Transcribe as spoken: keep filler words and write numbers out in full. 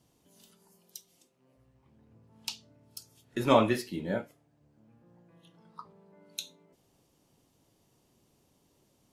It's not on this key, yeah?